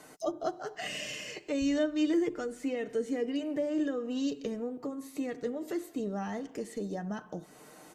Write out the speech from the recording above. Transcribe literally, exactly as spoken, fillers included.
He ido a miles de conciertos y a Green Day lo vi en un concierto, en un festival que se llama O.